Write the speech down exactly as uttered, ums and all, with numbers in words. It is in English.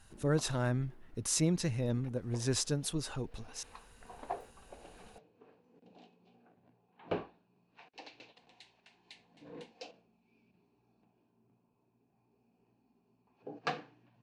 For a time, it seemed to him that resistance was hopeless.